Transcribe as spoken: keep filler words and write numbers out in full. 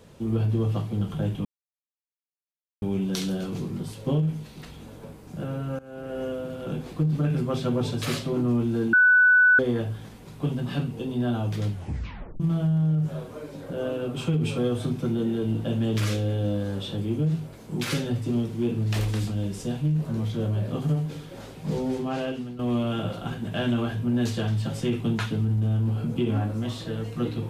الواحد يوافق بين قرايته والسبور. أه كنت مركز برشا برشا سيرتو انه كنت نحب اني نلعب أه بشوي بشوي وصلت للامال شبيبه، وكان اهتمام كبير من المنهل الساحلي من جامعات اخرى. ومع العلم انه انا واحد من الناس يعني شخصيا كنت من محبين يعني مش بروتوكول